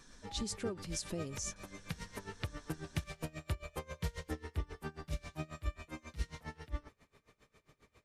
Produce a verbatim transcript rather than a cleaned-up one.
She stroked his face.